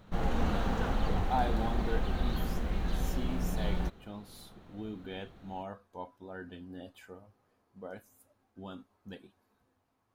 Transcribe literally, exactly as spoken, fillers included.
I wonder if sea sections will get more popular than natural birth one day.